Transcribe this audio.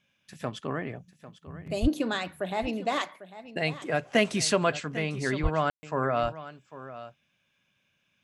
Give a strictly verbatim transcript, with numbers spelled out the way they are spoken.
to Film School Radio. To Film School Radio. Thank you, Mike, for having me back. For having thank, me back. Uh, thank you so much for being here. You were on for. Uh,